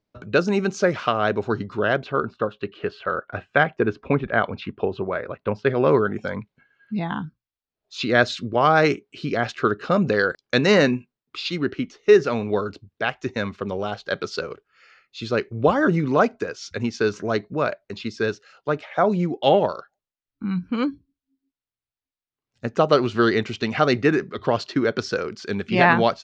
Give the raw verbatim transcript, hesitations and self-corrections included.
Doesn't even say hi before he grabs her and starts to kiss her. A fact that is pointed out when she pulls away. Like, don't say hello or anything. Yeah. She asks why he asked her to come there. And then she repeats his own words back to him from the last episode. She's like, why are you like this? And he says, like what? And she says, like how you are. Mm-hmm. I thought that was very interesting how they did it across two episodes. And if you yeah. haven't watched